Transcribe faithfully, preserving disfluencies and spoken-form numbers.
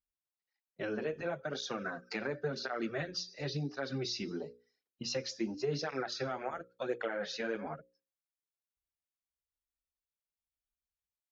El dret de la persona que rep els aliments és intransmissible i s'extingeix amb la seva mort o declaració de mort.